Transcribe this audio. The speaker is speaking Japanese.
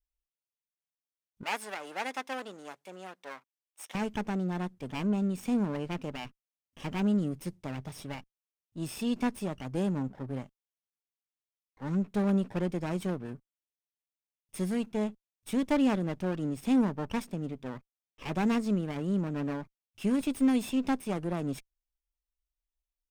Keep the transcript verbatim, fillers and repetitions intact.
まずは言われた通りにやってみようと、使い方に倣って顔面に線を描けば、鏡に映った私は、石井達也かデーモン小暮。本当にこれで大丈夫？続いて、チュートリアルの通りに線をぼかしてみると、肌なじみはいいものの、休日の石井達也ぐらいにし